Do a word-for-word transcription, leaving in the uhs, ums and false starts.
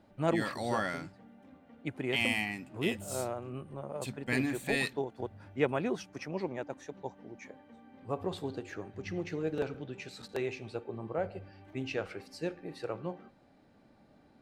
нарушив заповедь. И при этом вы э, претензию Богу, что вот, вот я молился, почему же у меня так все плохо получается? Вопрос вот о чем. Почему человек, даже будучи состоящим в законном браке, венчавшись в церкви, все равно